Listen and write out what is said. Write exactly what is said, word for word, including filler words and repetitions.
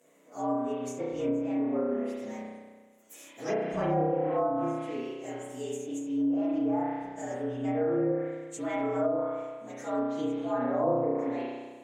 all the recipients and workers tonight. I'd like to point out the overall history of the A C C. Andy Yap, uh, Louis Meadower, Joanna Lowe, my colleague Keith Moore are all here tonight.